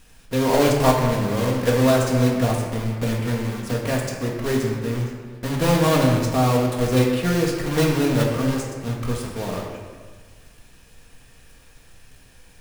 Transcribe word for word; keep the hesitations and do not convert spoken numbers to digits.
They were always talking on the road, everlastingly gossiping, bantering, sarcastically praising things, and going on in a style which was a curious commingling of earnest and persiflage.